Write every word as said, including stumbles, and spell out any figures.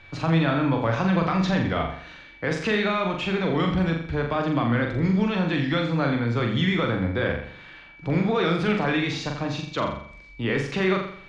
삼 위냐는 뭐 거의 하늘과 땅 차이입니다. 에스케이가 뭐 최근에 오 연패에 빠진 반면에 동부는 현재 육 연승 달리면서 이 위가 됐는데 동부가 연승을 달리기 시작한 시점, 이 에스케이가